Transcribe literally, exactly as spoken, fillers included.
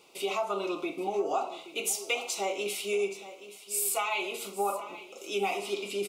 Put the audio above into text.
If you have a little bit more, it's better if you save what, you know, if you, if you